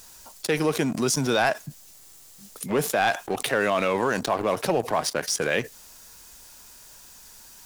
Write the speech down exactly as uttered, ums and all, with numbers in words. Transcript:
take a look and listen to that. With that, we'll carry on over and talk about a couple prospects today.